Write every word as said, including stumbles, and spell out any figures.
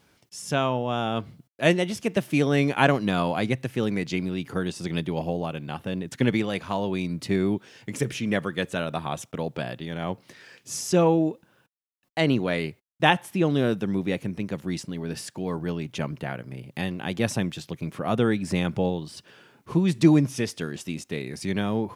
So, uh, and I just get the feeling, I don't know, I get the feeling that Jamie Lee Curtis is going to do a whole lot of nothing. It's going to be like Halloween two, except she never gets out of the hospital bed, you know? So, anyway, that's the only other movie I can think of recently where the score really jumped out at me. And I guess I'm just looking for other examples. Who's doing Sisters these days, you know?